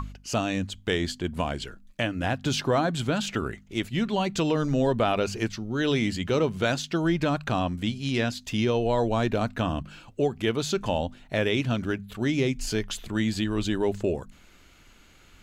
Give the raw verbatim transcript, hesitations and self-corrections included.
science-based advisor. And that describes Vestory. If you'd like to learn more about us, it's really easy. Go to vestory dot com, V E S T O R Y dot com, or give us a call at eight hundred, three eight six, three zero zero four.